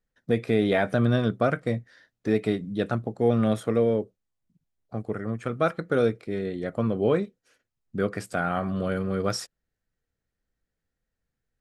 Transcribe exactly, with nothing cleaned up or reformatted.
De que ya también en el parque, de que ya tampoco no suelo concurrir mucho al parque, pero de que ya cuando voy, veo que está muy, muy vacío.